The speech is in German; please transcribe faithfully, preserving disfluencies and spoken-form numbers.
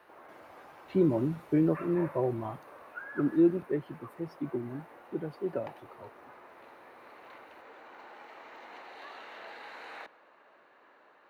Timon will noch in den Baumarkt, um irgendwelche Befestigungen für das Regal zu kaufen.